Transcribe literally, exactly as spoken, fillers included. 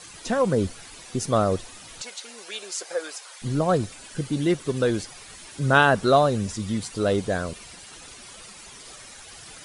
Tell me, he smiled. Did you really suppose life could be lived on those mad lines you used to lay down?